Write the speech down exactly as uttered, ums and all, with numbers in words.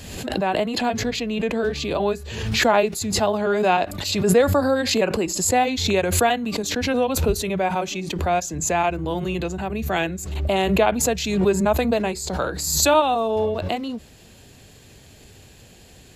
that anytime Trisha needed her, she always tried to tell her that she was there for her, she had a place to stay, she had a friend, because Trisha's always posting about how she's depressed and sad and lonely and doesn't have any friends, and Gabby said she was nothing but nice to her. So, anyway,